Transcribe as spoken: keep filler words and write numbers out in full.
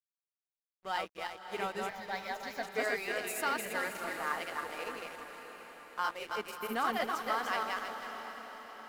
Like, yeah, you know, this is like, it's just a very, it's so dramatic thing. Um, it, it's not a ton, I guess.